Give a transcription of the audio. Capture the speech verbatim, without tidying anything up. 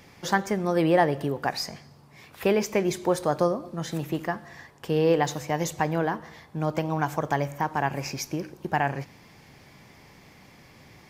Sánchez no debiera de equivocarse. Que él esté dispuesto a todo no significa que la sociedad española no tenga una fortaleza para resistir y para resistir.